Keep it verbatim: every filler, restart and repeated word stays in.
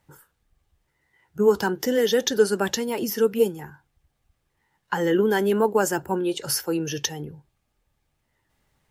Było tam tyle rzeczy do zobaczenia i zrobienia, ale Luna nie mogła zapomnieć o swoim życzeniu.